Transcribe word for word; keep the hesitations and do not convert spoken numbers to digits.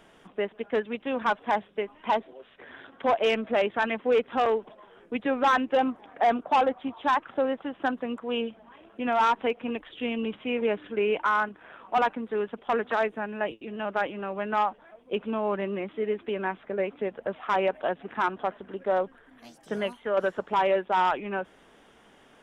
this, because we do have tested, tests put in place, and if we're told, we do random um, quality checks, so this is something we, you know, are taking extremely seriously, and all I can do is apologise and let you know that, you know, we're not ignoring this. It is being escalated as high up as we can possibly go to make sure the suppliers are, you know,